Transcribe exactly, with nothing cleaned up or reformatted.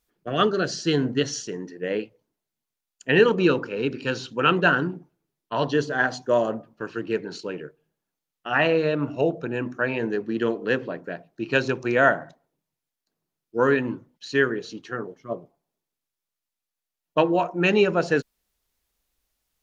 well, I'm going to sin this sin today. And it'll be okay, because when I'm done, I'll just ask God for forgiveness later. I am hoping and praying that we don't live like that, because if we are, we're in serious eternal trouble. But what many of us as